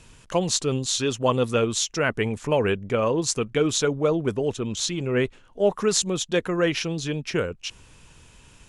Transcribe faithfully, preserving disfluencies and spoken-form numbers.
Constance is one of those strapping florid girls that go so well with autumn scenery or Christmas decorations in church.